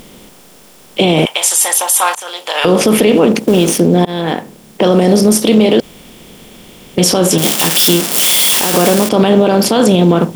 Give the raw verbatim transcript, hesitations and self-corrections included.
é, essa sensação de solidão. Eu sofri muito com isso, na, pelo menos nos primeiros sozinha. Aqui, agora eu não tô mais morando sozinha, eu moro com